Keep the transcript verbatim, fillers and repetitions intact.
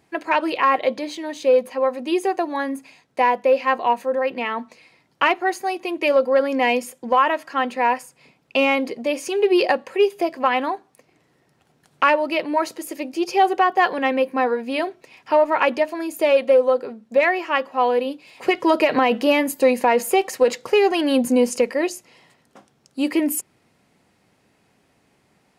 I'm going to probably add additional shades. However, these are the ones that they have offered right now. I personally think they look really nice, a lot of contrast, and they seem to be a pretty thick vinyl. I will get more specific details about that when I make my review. However, I definitely say they look very high quality. Quick look at my Gans three five six, which clearly needs new stickers. You can see